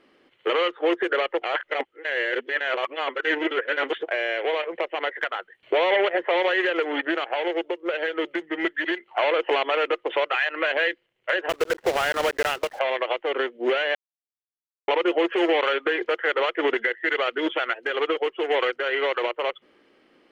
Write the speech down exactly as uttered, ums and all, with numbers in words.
labadaas qoys dhibaato aqam arbina rabna baday wiil xina bas wala inta sameeyay ka dhacday wala wixii sabab ayaga la weydiina xooluhu dad ma ahayn oo dib ma jirin xoolo islaamada dadka soo dhaceen ma ahayn cid hadda dib ku hayna ma jiraan dad xoolo dhaqato reer guuraaya labadii qoys ugu horeeyay dadka dhibaato wada gaarsiin baad u saamaxday labadii qoys ugu horeeyay ayagoo dhibaatadaas